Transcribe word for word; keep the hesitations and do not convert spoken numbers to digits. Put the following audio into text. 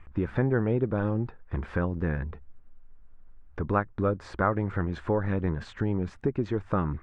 The offender made a bound and fell dead, the black blood spouting from his forehead in a stream as thick as your thumb.